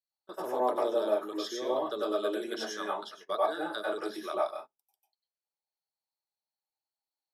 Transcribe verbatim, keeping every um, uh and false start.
forma part de la col·lecció de la Liga Nacional Eslovaca a Bratislava.